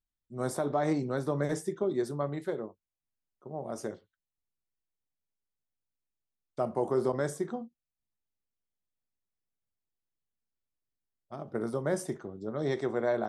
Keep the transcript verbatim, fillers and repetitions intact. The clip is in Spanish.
No es salvaje y no es doméstico y es un mamífero. ¿Cómo va a ser? Tampoco es doméstico. Ah, pero es doméstico. Yo no dije que fuera de la